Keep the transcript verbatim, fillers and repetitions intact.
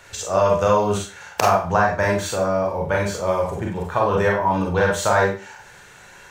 of those uh, black banks uh, or banks uh, for people of color there on the website.